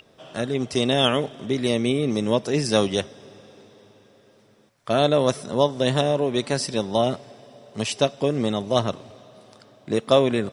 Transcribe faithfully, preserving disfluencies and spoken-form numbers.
الامتناع باليمين من وطئ الزوجة. قال والظهار بكسر الضاء مشتق من الظهر، لقول